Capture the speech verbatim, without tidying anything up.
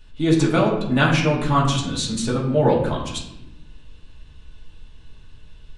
He has developed national consciousness instead of moral consciousness.